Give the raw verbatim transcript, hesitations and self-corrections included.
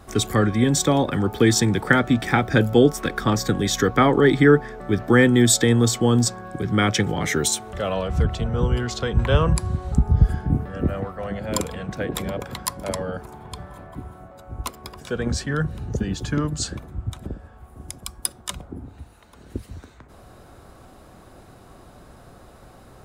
As part of the install, I'm replacing the crappy cap head bolts that constantly strip out right here with brand new stainless ones with matching washers. Got all our thirteen millimeters tightened down, and now we're going ahead and tightening up our fittings here for these tubes.